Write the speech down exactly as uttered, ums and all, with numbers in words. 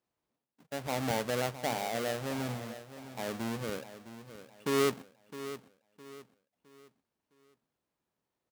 ไปหาหมอไปรักษาอะไรให้มันหายดีเถอะคือ